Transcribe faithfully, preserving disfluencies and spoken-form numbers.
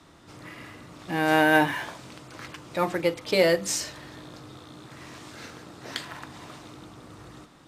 Uh, don't forget the kids.